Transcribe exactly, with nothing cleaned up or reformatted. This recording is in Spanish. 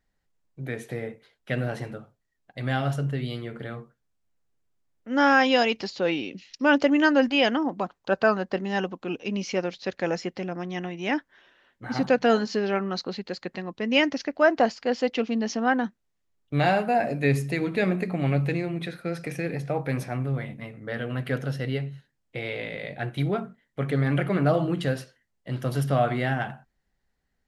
De este, ¿qué andas haciendo? Eh, me va bastante bien, yo creo. No, yo ahorita estoy, bueno, terminando el día, ¿no? Bueno, tratando de terminarlo porque he iniciado cerca de las siete de la mañana hoy día. Y estoy Ajá. tratando de cerrar unas cositas que tengo pendientes. ¿Qué cuentas? ¿Qué has hecho el fin de semana? Nada, de este, últimamente como no he tenido muchas cosas que hacer, he estado pensando en, en ver una que otra serie eh, antigua, porque me han recomendado muchas, entonces todavía